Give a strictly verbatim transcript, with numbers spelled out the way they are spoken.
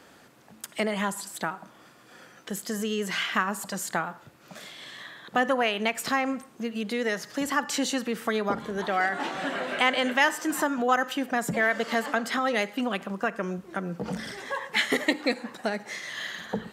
And it has to stop. This disease has to stop. By the way, next time that you do this, please have tissues before you walk through the door. And invest in some waterproof mascara, because I'm telling you, I think like I look like I'm, I'm